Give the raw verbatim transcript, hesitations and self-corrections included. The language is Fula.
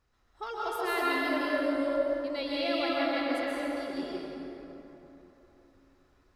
holko saadi ina yeewa ñande ko saɗiɗi